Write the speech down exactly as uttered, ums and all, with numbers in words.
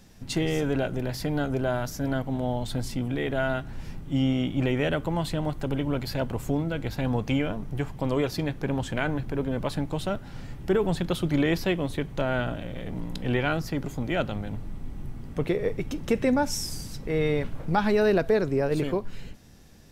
De la, de la escena, de la escena como sensiblera, y, y la idea era cómo hacíamos esta película que sea profunda, que sea emotiva. Yo cuando voy al cine espero emocionarme, espero que me pasen cosas, pero con cierta sutileza y con cierta eh, elegancia y profundidad también. Porque, ¿qué, qué temas, eh, más allá de la pérdida del sí. hijo,